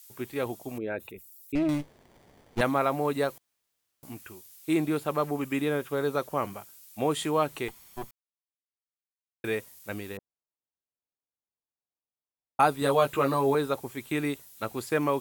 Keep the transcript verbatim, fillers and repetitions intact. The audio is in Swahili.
kupitia hukumu yake hii ya mara moja mtu. Hii ndiyo sababu Biblia inatueleza kwamba moshi wake na milele. Baadhi ya watu wanaoweza kufikiri na kusema